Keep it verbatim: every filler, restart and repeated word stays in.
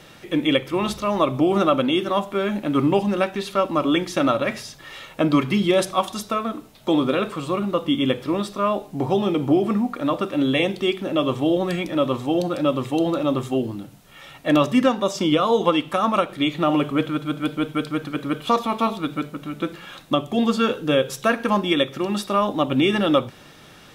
Een elektronenstraal naar boven en naar beneden afbuigen en door nog een elektrisch veld naar links en naar rechts. En door die juist af te stellen, konden we er eigenlijk voor zorgen dat die elektronenstraal begon in de bovenhoek en altijd een lijn tekende en naar de volgende ging en naar de volgende en naar de volgende en naar de volgende. En als die dan dat signaal van die camera kreeg, namelijk wit, wit, wit, wit, wit, wit, wit, wit, wit, zwart, zwart, zwart, wit, wit, wit, wit, wit, dan konden ze de sterkte van die elektronenstraal naar beneden en naar